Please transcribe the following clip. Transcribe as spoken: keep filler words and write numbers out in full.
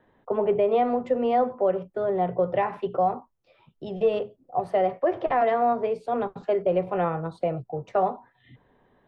como que tenían mucho miedo por esto del narcotráfico. Y de, o sea, después que hablamos de eso, no sé, el teléfono, no sé, me escuchó,